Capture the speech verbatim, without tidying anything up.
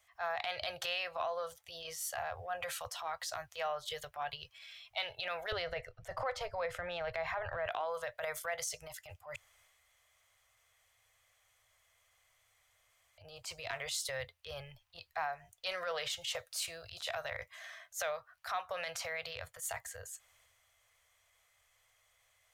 uh, and, and gave all of these uh, wonderful talks on theology of the body. And, you know, really, like, the core takeaway for me, like, I haven't read all of it, but I've read a significant portion. Need to be understood in um, in relationship to each other. So complementarity of the sexes.